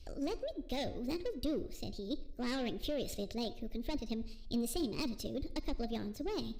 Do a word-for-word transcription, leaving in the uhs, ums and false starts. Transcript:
"Let me go, that will do," said he, glowering furiously at Lake, who confronted him in the same attitude a couple of yards away.